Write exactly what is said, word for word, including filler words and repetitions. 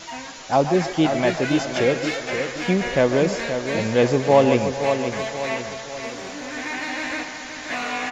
Aldous Gate Methodist Church, Kew Terrace and Reservoir Link.